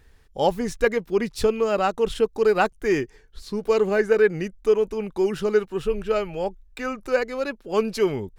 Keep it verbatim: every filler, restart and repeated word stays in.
অফিসটাকে পরিচ্ছন্ন আর আকর্ষক করে রাখতে সুপারভাইজারের নিত্যনতুন কৌশলের প্রশংসায় মক্কেল তো একেবারে পঞ্চমুখ!